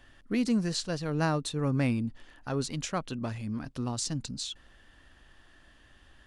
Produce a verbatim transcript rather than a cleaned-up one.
Reading this letter aloud to Romain, I was interrupted by him at the last sentence.